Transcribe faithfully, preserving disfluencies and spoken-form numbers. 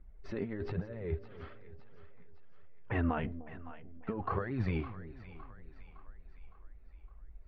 sit here today and like and like go crazy